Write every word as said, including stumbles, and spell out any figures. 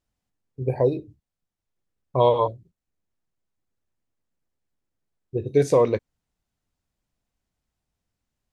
دي حقيقة. اه، ده كنت لسه اقول لك.